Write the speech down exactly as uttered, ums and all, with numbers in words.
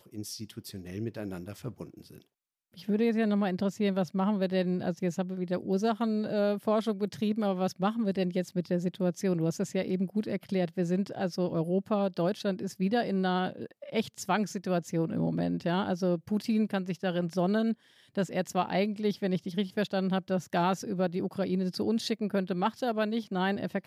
institutionell miteinander verbunden sind. Mich würde jetzt ja nochmal interessieren, was machen wir denn, also jetzt haben wir wieder Ursachenforschung äh, betrieben, aber was machen wir denn jetzt mit der Situation? Du hast es ja eben gut erklärt. Wir sind also Europa, Deutschland ist wieder in einer echt Zwangssituation im Moment. Ja? Also Putin kann sich darin sonnen, dass er zwar eigentlich, wenn ich dich richtig verstanden habe, das Gas über die Ukraine zu uns schicken könnte, macht er aber nicht. Nein, er